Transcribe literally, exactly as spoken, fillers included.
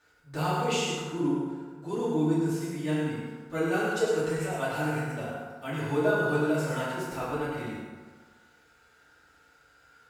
दहावे शीख गुरु, गुरु गोविंद सिंग यांनी प्रल्हादच्या कथेचा आधार घेतला आणि होला मोहल्ला सणाची स्थापना केली.